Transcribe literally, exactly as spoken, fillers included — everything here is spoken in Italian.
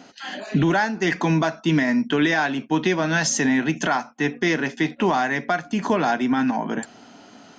Durante il combattimento le ali potevano essere ritratte per effettuare particolari manovre.